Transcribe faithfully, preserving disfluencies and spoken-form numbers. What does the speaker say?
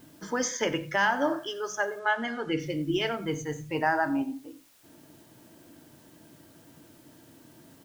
Fue cercado y los alemanes lo defendieron desesperadamente.